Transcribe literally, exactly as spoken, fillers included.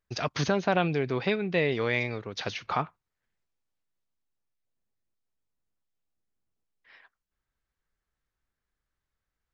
아, 부산 사람들도 해운대 여행으로 자주 가?